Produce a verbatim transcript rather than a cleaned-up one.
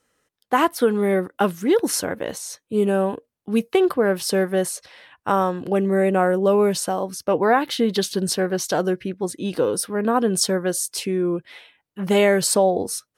that's when we're of real service. You know, we think we're of service um, when we're in our lower selves, but we're actually just in service to other people's egos. We're not in service to their souls.